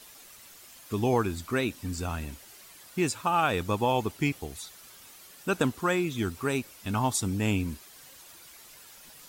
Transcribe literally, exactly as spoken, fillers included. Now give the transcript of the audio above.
The Lord is great in Zion. He is high above all the peoples. Let them praise your great and awesome name.